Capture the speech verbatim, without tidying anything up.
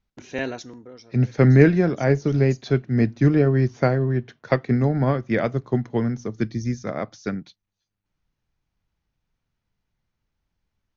In familial isolated medullary thyroid carcinoma, the other components of the disease are absent.